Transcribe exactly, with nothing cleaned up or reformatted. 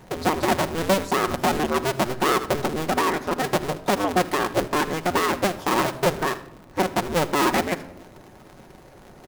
ใช่ใช่ผมมีเลขสามคนนะครับให้ผมกราบเป็นตรงนี้ก็ได้นะครับให้ผมก้มลงไปกราบเป็นตอนนี้ก็ได้ผมขอคุณนะให้ผมอยู่ต่อได้ไหม